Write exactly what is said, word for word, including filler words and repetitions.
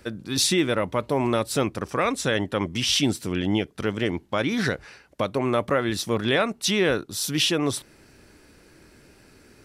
севера, потом на центр Франции, они там бесчинствовали некоторое время в Париже, потом направились в Орлеан, те священнослужители